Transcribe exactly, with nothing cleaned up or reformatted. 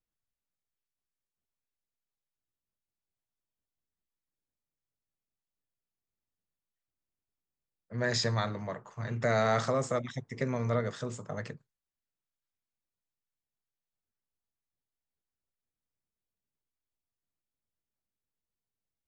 ماشي يا معلم ماركو، انت خلاص انا خدت كلمة من راجل، خلصت على كده.